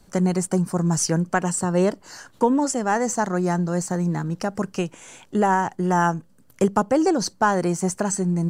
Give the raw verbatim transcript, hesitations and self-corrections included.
tener esta información para saber cómo se va desarrollando esa dinámica, porque la, la, el papel de los padres es trascendental.